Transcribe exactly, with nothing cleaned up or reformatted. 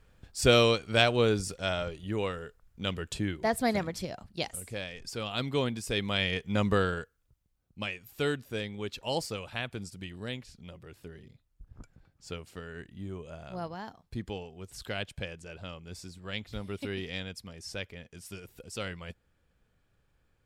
So that was uh, your number two. That's my thing. number two. Yes. Okay. So I'm going to say my number, my third thing, which also happens to be ranked number three. So for you um, wow, wow. people with scratch pads at home, this is ranked number three, and it's my second. It's the th- sorry my